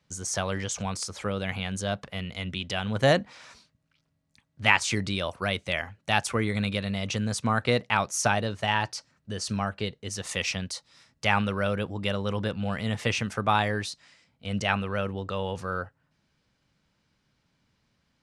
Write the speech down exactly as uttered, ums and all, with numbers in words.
the seller just wants to throw their hands up and, and be done with it, that's your deal right there. That's where you're going to get an edge in this market. Outside of that, this market is efficient. Down the road, it will get a little bit more inefficient for buyers, and down the road, we'll go over